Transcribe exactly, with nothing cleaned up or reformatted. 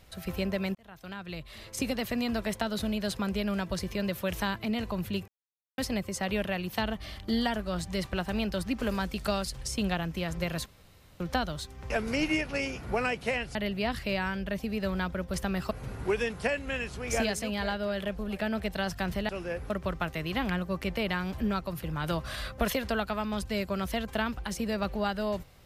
suficientemente razonable. Sigue defendiendo que Estados Unidos mantiene una posición de fuerza en el conflicto. No es necesario realizar largos desplazamientos diplomáticos sin garantías de resultados. Para el viaje han recibido una propuesta mejor. Sí, ha señalado el republicano que tras cancelar por, por parte de Irán, algo que Teherán no ha confirmado. Por cierto, lo acabamos de conocer, Trump ha sido evacuado